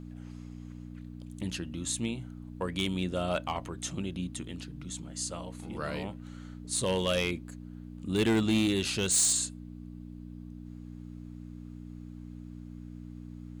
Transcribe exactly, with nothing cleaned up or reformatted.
introduced me or gave me the opportunity to introduce myself, you right. know? So, like, literally, it's just...